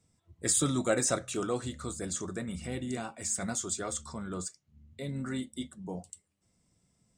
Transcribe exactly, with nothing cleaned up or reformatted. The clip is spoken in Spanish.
Estos lugares arqueológicos del sur de Nigeria están asociados con los Nri-Igbo.